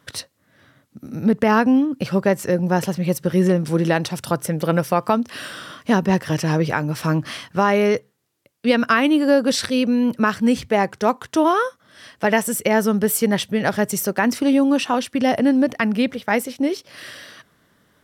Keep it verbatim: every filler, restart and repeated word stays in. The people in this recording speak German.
mit Bergen. Ich gucke jetzt irgendwas, lass mich jetzt berieseln, wo die Landschaft trotzdem drin vorkommt. Ja, Bergretter habe ich angefangen, weil wir haben einige geschrieben, mach nicht Bergdoktor, weil das ist eher so ein bisschen, da spielen auch jetzt nicht so ganz viele junge SchauspielerInnen mit, angeblich, weiß ich nicht.